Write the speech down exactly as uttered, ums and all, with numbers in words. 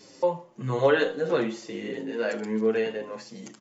No, that that's what you say then like when we go there then no seat